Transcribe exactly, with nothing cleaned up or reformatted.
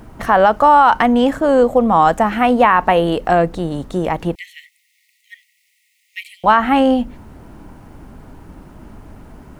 ค่ะแล้วก็อันนี้คือคุณหมอจะให้ยาไปเอ่อกี่กี่อาทิตย์นะคะหมายถึงว่าให้